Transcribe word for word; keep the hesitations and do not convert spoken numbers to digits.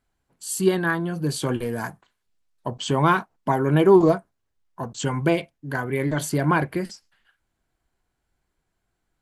Cien años de soledad. Opción A, Pablo Neruda. Opción B, Gabriel García Márquez.